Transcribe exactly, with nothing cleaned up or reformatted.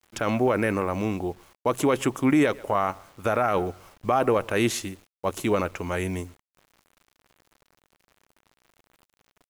tambua neno la Mungu, wakiwachukulia kwa dharau, bado wataishi wakiwa na tumaini.